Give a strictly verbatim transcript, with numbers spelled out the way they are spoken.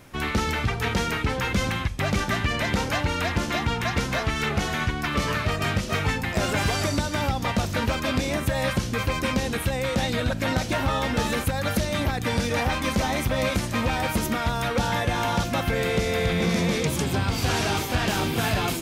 You're fifteen minutes late and you're looking like you're homeless. Instead of saying hi to the happiest guy in space, he wipes a smile right off my face. 'Cause I'm fed up, fed up, fed up.